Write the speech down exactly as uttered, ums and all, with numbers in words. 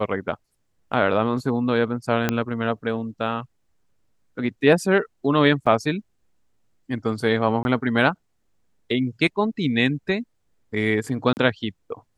Correcta. A ver, dame un segundo, voy a pensar en la primera pregunta. Ok, te voy a hacer uno bien fácil. Entonces, vamos con la primera. ¿En qué continente eh, se encuentra Egipto?